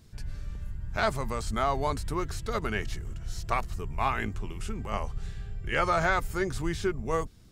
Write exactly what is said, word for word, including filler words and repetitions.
Half of us now wants to exterminate you to stop the mine pollution, while the other half thinks we should work